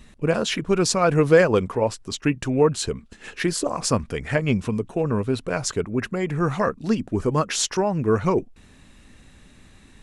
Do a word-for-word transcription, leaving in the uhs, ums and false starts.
But as she put aside her veil and crossed the street towards him, she saw something hanging from the corner of his basket which made her heart leap with a much stronger hope.